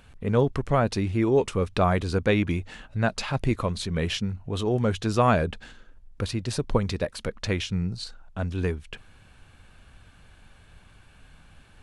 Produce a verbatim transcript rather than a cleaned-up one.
In all propriety he ought to have died as a baby, and that happy consummation was almost desired, but he disappointed expectations and lived.